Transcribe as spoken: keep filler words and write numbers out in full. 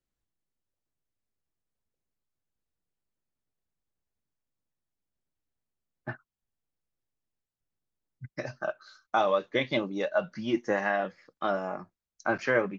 Oh, well, Grand Canyon would be a, a beat to have. Uh, I'm sure it would be